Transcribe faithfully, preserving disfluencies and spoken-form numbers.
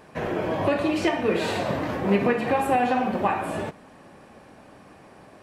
Reculé à gauche. On est poids du corps sur la jambe droite.